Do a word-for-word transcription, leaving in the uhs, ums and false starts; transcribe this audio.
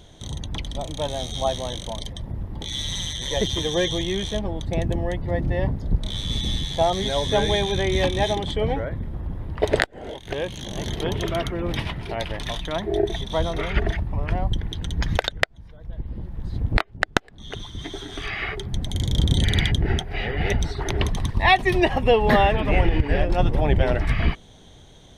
Nothing better than live line fun. You guys see the rig we're using, a little tandem rig right there. Tom, you somewhere with a uh, net, I'm assuming? That's right. Good. Thanks, good. Go back right away. Alright, man. I'll try. He's right on the end. Coming around. There he is. That's another one. Another one in there. Another twenty pounder.